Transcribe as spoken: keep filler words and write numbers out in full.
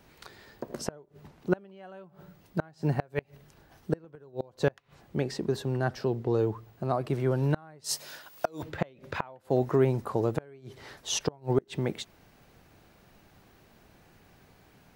So lemon yellow, nice and heavy, a little bit of water, mix it with some natural blue, and that'll give you a nice, opaque, powerful green colour, very strong, rich mixture.